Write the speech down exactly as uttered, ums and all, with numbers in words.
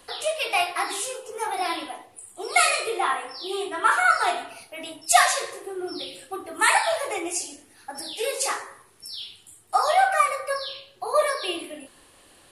ഒറ്റക്കെട്ടായി അതിജീവിക്കുന്നവരാണിവർ. ഇന്നല്ലെങ്കിലായി ഈ എന്ന മഹാമാരി ഇവരുടെ ഇച്ഛാശക്തിക്ക് മുമ്പിൽ മുട്ടുമടക്കുക തന്നെ ചെയ്യും. അത് തീർച്ച. ഓരോ കാലത്തും ഓരോ പേരുകളിൽ